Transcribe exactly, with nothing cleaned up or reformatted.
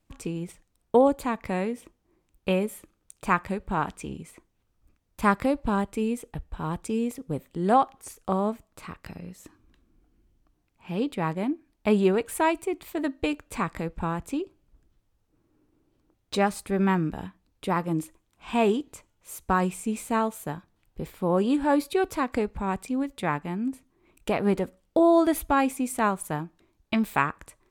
parties or tacos is taco parties. Taco parties are parties with lots of tacos. Hey Dragon, are you excited for the big taco party? Just remember, dragons hate spicy salsa. Before you host your taco party with dragons, get rid of all the spicy salsa. In fact,